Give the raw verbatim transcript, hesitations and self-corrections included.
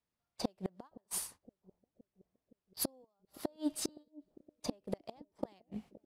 take the bus. 坐飞机 take the airplane.